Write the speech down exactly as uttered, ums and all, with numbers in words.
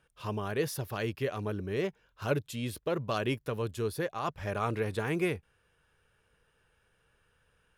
ہمارے صفائی کے عمل میں ہر چیز پر باریک توجہ سے آپ حیران رہ جائیں گے۔